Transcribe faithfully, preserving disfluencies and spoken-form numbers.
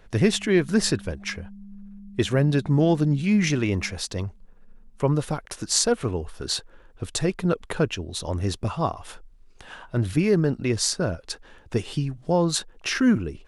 The history of this adventure is rendered more than usually interesting from the fact that several authors have taken up cudgels on his behalf and vehemently assert that he was truly